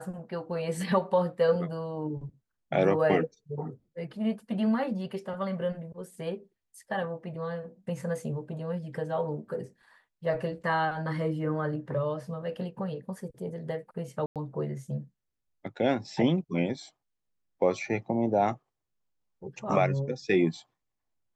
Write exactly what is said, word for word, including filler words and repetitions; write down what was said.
máximo que eu conheço é o portão do, do Aeroporto. aeroporto. Eu queria te pedir umas dicas, estava lembrando de você. Disse, cara, eu vou pedir uma, pensando assim, vou pedir umas dicas ao Lucas, já que ele tá na região ali próxima, vai que ele conhece, com certeza ele deve conhecer alguma coisa assim. Bacana? Aí, Sim, conheço. Posso te recomendar por vários favor. passeios.